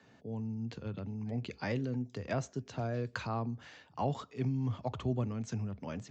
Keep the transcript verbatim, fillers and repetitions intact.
Und äh, dann Monkey Island, der erste Teil, kam auch im Oktober neunzehnhundertneunzig